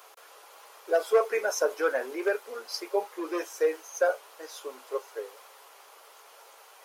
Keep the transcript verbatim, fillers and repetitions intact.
La sua prima stagione a Liverpool si conclude senza nessun trofeo.